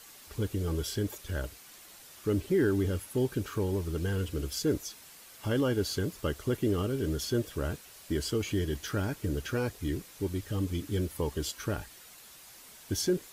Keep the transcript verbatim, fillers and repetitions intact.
clicking on the Synth tab. From here, we have full control over the management of synths. Highlight a synth by clicking on it in the synth rack. The associated track in the track view will become the in-focus track. The synth